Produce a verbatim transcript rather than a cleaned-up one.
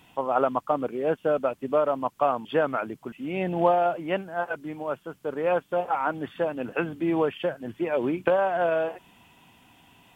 على مقام الرئاسة باعتباره مقام جامع لكليين وينأى بمؤسسة الرئاسة عن الشأن الحزبي والشأن الفئوي. ف